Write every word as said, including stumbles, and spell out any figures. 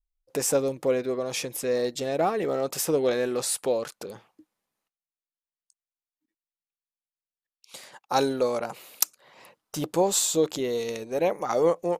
testato un po' le tue conoscenze generali, ma non ho testato quelle dello sport. Allora, ti posso chiedere, ma u- u-